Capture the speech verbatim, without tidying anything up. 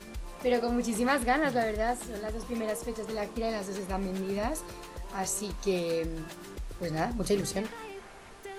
Pero con muchísimas ganas, la verdad, son las dos primeras fechas de la gira y las dos están vendidas, así que, pues nada, mucha ilusión.